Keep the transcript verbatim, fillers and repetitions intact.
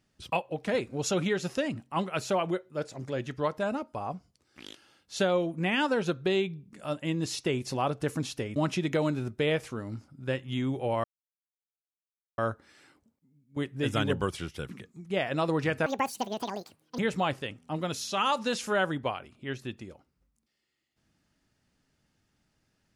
Oh, okay. Well, so here's the thing. I'm, so I, let's, I'm glad you brought that up, Bob. So now there's a big, uh, in the states, a lot of different states, want you to go into the bathroom that you are, are with, that it's on you your were, birth certificate. Yeah. In other words, you have to have your birth certificate, take a leak. Here's my thing. I'm going to solve this for everybody. Here's the deal.